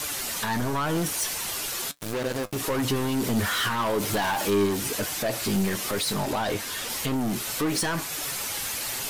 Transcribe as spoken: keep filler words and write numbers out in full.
analyze what other people are doing and how that is affecting your personal life. And for example,